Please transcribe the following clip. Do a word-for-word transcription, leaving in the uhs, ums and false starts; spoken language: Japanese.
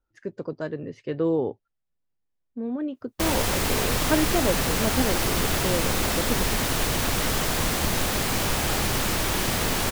作ったことあるんですけど、もも肉と、あと春キャベツ、ま、キャベツ入れて、あとちょっと